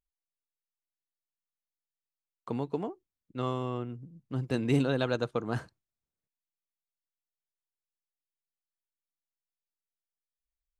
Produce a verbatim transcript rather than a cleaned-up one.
¿Cómo, cómo? No, no entendí lo de la plataforma.